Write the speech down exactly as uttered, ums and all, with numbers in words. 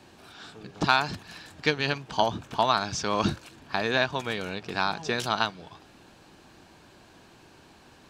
他跟别人跑跑马的时候，还在后面有人给他肩上按摩。